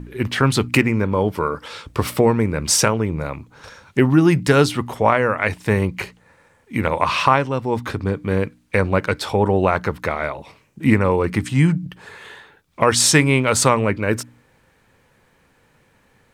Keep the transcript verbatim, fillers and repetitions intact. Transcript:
in terms of getting them over, performing them, selling them, it really does require, I think, you know, a high level of commitment and like a total lack of guile. You know, like if you are singing a song like Nights